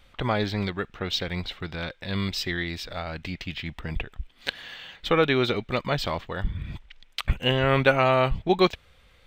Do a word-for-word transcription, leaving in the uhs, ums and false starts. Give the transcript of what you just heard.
Optimizing the R I P Pro settings for the M series uh, D T G printer. So what I'll do is open up my software, and uh, we'll go through